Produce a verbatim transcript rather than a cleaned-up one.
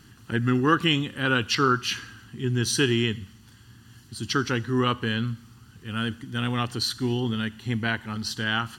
I'd been working at a church in this city, and it's a church I grew up in, and I, then I went off to school, and then I came back on staff.